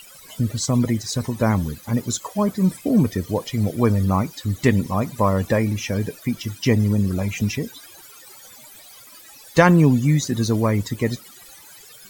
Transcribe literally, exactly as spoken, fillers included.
for somebody to settle down with, and it was quite informative watching what women liked and didn't like via a daily show that featured genuine relationships. Daniel used it as a way to get